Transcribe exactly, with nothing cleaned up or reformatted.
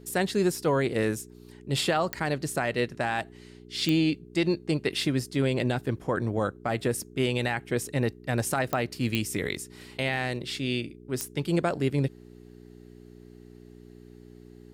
Essentially, the story is Nichelle kind of decided that she didn't think that she was doing enough important work by just being an actress in a, in a sci-fi T V series. And she was thinking about leaving the